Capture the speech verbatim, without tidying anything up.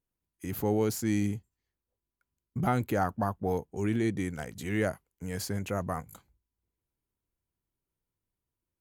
ìfọwọ́sí báǹkì àpapọ̀ orílẹ̀-èdè Nàìjíríà ìyẹn Central Bank.